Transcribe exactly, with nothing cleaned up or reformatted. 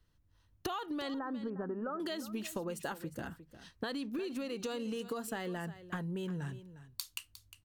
Third Mainland Bridge na the longest bridge for West Africa. Na the bridge where they join Lagos Island and mainland.